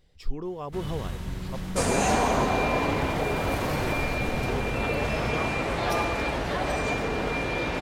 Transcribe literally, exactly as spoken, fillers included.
ঝোড়ো আবহাওয়ায় সপ্তাহ